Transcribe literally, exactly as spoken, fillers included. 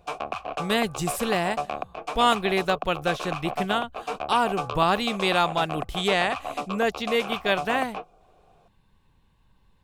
में जिसलै भांगड़े दा प्रदर्शन दिक्खनां, हर बारी मेरा मन उट्ठियै नच्चने गी करदा ऐ।